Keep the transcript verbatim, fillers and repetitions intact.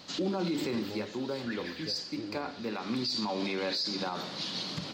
una licenciatura en logística de la misma universidad.